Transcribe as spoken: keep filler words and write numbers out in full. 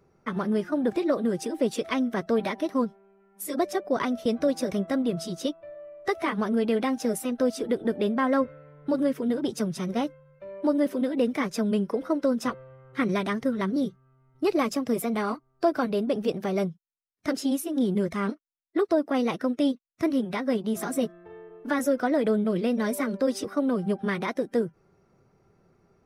Cả mọi người không được tiết lộ nửa chữ về chuyện anh và tôi đã kết hôn. Sự bất chấp của anh khiến tôi trở thành tâm điểm chỉ trích. Tất cả mọi người đều đang chờ xem tôi chịu đựng được đến bao lâu. Một người phụ nữ bị chồng chán ghét, một người phụ nữ đến cả chồng mình cũng không tôn trọng, hẳn là đáng thương lắm nhỉ. Nhất là trong thời gian đó, tôi còn đến bệnh viện vài lần, thậm chí xin nghỉ nửa tháng. Lúc tôi quay lại công ty, thân hình đã gầy đi rõ rệt. Và rồi có lời đồn nổi lên nói rằng tôi chịu không nổi nhục mà đã tự tử.